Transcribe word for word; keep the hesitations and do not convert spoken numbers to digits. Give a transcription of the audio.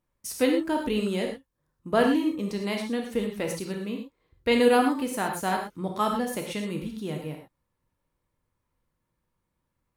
اس film کا premiere Berlin international film festival میں panorama کے ساتھ ساتھ مقابلہ سیکشن میں بھی کیا گیا۔